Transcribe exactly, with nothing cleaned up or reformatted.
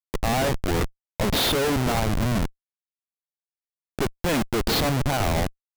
I were so naive to think that somehow